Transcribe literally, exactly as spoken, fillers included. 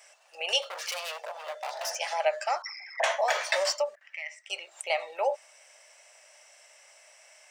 mini जो है इनको हमने वापस यहाँ रखा और दोस्तों गैस की फ्लेम लो